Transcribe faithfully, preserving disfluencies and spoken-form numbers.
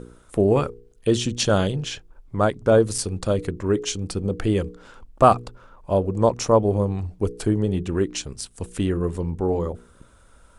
Four, as you change, make Davison take a direction to Nepean, but I would not trouble him with too many directions for fear of embroil.